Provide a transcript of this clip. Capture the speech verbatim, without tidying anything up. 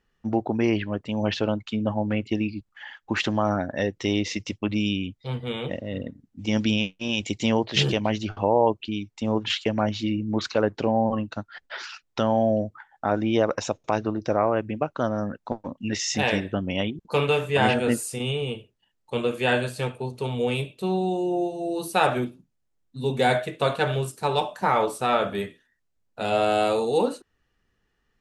Boco mesmo, tem um restaurante que normalmente ele costuma é, ter esse tipo de, Uhum. é, de ambiente, tem outros que é mais de rock, tem outros que é mais de música eletrônica. Então, ali a- essa parte do litoral é bem bacana com- nesse sentido É, também. Aí quando eu a viajo gente assim, quando eu viajo assim, eu curto muito, sabe, lugar que toque a música local, sabe? Ah,